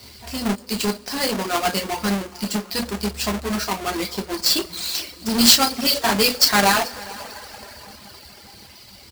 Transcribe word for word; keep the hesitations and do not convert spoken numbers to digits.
মুক্তিযোদ্ধা এবং আমাদের মহান মুক্তিযুদ্ধের প্রতি সম্পূর্ণ সম্মান রেখে বলছি, নিঃসন্দেহে তাদের ছাড়া